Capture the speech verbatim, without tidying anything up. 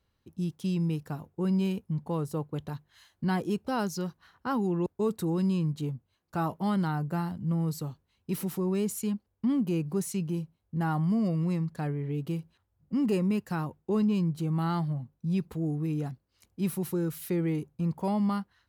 ike ime ka onye nke ọzọ kweta. N'ikpeazụ ahụrụ otu onye njem ka ọ na-aga n'ụzọ, ifufe wee sị, "M ga-egosi gị na mụ onwe m karịrị gị. M ga-eme ka onye njem ahụ yipụ uwe ya." Ifufe fere nke ọma